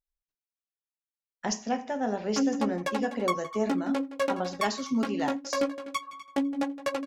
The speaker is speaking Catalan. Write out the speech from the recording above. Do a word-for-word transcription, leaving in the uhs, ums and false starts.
Es tracta de les restes d'una antiga creu de terme amb els braços mutilats.